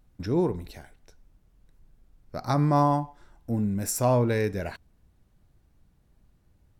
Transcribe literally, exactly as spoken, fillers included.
جور می کرد. و اما اون مثال درخت